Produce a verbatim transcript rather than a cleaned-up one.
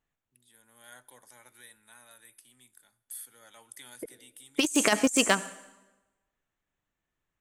Yo no me voy a acordar de nada de química. Pero la última vez que di química, Física, física.